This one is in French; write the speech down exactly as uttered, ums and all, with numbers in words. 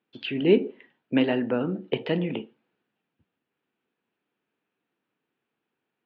intitulé « Mais l'album est annulé ».